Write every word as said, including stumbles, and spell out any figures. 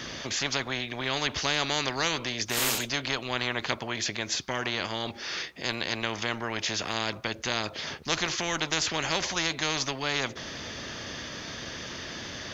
It seems like we, we only play them on the road these days. We do get one here in a couple weeks against Sparty at home in, in November, which is odd. But uh, looking forward to this one. Hopefully it goes the way of